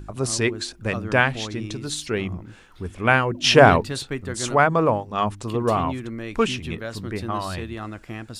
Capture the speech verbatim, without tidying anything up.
of the six then dashed into the stream um, with loud shouts and swam along after the raft, pushing it from behind.